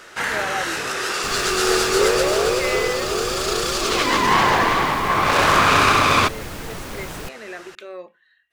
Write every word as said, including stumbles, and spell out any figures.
En el ámbito